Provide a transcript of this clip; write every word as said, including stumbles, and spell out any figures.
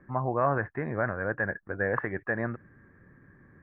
más jugados de Steam y bueno, debe tener, debe seguir teniendo